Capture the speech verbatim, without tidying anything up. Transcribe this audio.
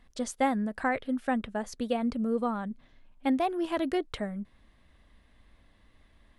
Just then the cart in front of us began to move on, and then we had a good turn.